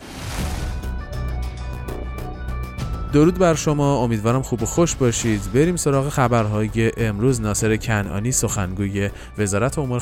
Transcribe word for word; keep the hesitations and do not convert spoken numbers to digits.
درود بر شما، امیدوارم خوب و خوش باشید. بریم سراغ خبرهای امروز. ناصر کنعانی سخنگوی وزارت امور